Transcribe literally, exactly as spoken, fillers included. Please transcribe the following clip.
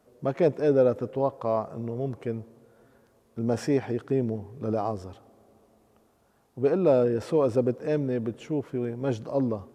ما كانت قادرة تتوقع أنه ممكن المسيح يقيمه للعازر، وبيقول لها يسوع إذا بتآمني بتشوفي مجد الله.